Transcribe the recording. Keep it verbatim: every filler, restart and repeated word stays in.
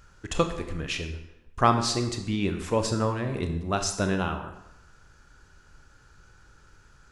took the commission, promising to be in Frosinone in less than an hour.